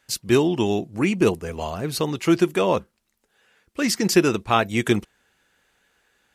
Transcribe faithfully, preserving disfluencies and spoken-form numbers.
build or rebuild their lives on the truth of God. Please consider the part you can